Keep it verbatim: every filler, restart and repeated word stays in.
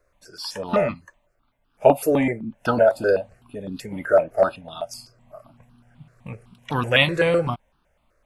So hmm. hopefully don't have to get in too many crowded parking lots. Orlando, my